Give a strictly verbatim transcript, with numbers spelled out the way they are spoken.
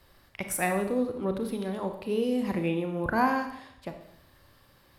X L itu menurutku sinyalnya oke, harganya murah,